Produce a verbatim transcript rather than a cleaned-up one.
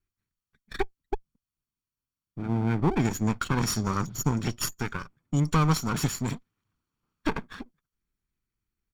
すごいですね、彼氏のその歴史というか、インターナショナルですね。